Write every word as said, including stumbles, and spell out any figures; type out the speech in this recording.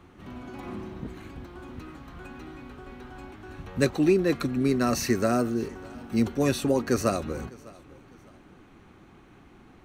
Na colina que domina a cidade, impõe-se o Alcazaba.